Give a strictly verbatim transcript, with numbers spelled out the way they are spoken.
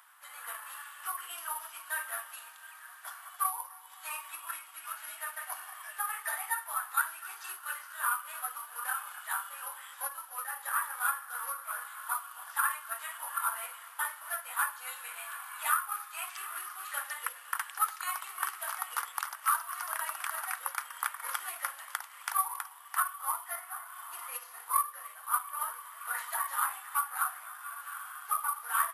नहीं करती क्योंकि इन लोगों से इतना डरती है। तो स्टेट की पुलिस भी कुछ नहीं कर सकती, तो फिर करेगा कौन? मान लीजिए चीफ मिनिस्टर आपने मधु कोड़ा को जानते हो, मधु कोड़ा चार हजार करोड़ पर सारे बजट को खा गए और इस वक्त तिहाड़ जेल में है। क्या कोई स्टेट की पुलिस कुछ कर सकी? कुछ स्टेट की पुलिस कर सकी? आप मुझे बताइए, कर सकी? कुछ नहीं कर सकी। तो अब कौन करेगा इस देश में? कौन करेगा? आफ्टर ऑल भ्रष्टाचार एक अपराध है, तो अपराध